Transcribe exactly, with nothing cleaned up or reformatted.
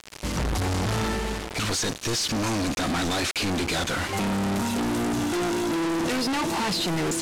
It was at this moment that my life came together. There was no question it was